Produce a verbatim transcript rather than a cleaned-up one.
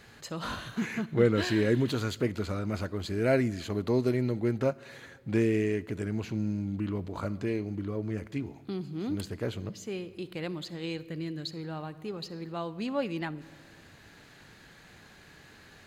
Bueno, sí, hay muchos aspectos además a considerar y sobre todo teniendo en cuenta de que tenemos un Bilbao pujante, un Bilbao muy activo, uh-huh. en este caso, ¿no? Sí, y queremos seguir teniendo ese Bilbao activo, ese Bilbao vivo y dinámico.